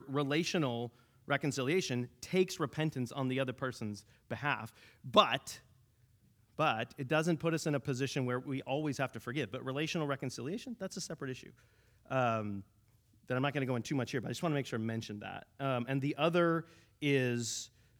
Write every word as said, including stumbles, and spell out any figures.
relational reconciliation takes repentance on the other person's behalf, but but it doesn't put us in a position where we always have to forgive. But relational reconciliation, that's a separate issue um, that I'm not going to go into too much here, but I just want to make sure I mention that. Um, and the other is